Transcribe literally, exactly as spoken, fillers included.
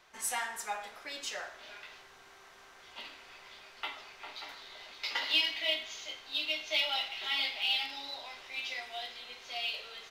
The sentence about the creature. You could you could say what kind of animal or creature it was. You could say it was